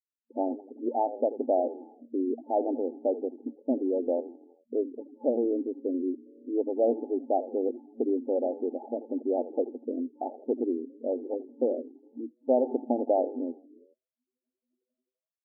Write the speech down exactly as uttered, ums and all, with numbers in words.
point. You asked us about the high number of cyclists from twenty years ago. It's very interesting. You, you have a relatively flat city in Philadelphia that has twenty odd cycling activity as, as fair. You brought up the point about, you know,